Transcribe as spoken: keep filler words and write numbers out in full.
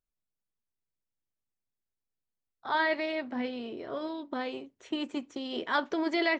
अरे भाई, ओ भाई, छी छी छी, अब तो मुझे लग